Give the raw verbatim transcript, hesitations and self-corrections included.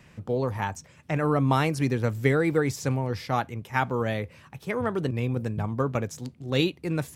bowler hats, and it reminds me there's a very, very similar shot in Cabaret. I can't remember the name of the number, but it's late in the